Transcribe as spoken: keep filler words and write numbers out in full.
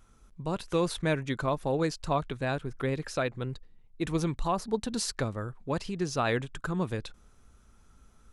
But though Smerdjikov always talked of that with great excitement, it was impossible to discover what he desired to come of it.